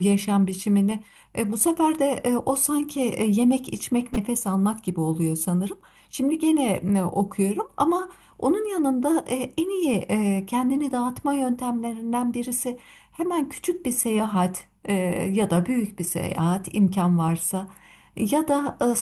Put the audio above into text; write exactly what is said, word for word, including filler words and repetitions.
yaşam biçimini. E, bu sefer de e, o sanki e, yemek, içmek, nefes almak gibi oluyor sanırım. Şimdi gene e, okuyorum ama onun yanında e, en iyi e, kendini dağıtma yöntemlerinden birisi hemen küçük bir seyahat, e, ya da büyük bir seyahat imkan varsa, ya da